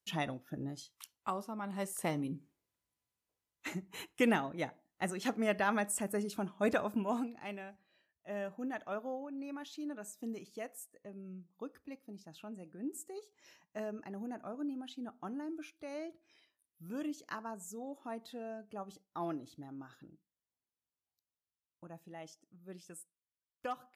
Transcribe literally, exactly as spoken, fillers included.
Entscheidung, finde ich. Außer man heißt Selmin. Genau, ja. Also ich habe mir damals tatsächlich von heute auf morgen eine äh, hundert Euro Nähmaschine, das finde ich jetzt im Rückblick, finde ich das schon sehr günstig, ähm, eine hundert Euro Nähmaschine online bestellt, würde ich aber so heute, glaube ich, auch nicht mehr machen. Oder vielleicht würde ich das doch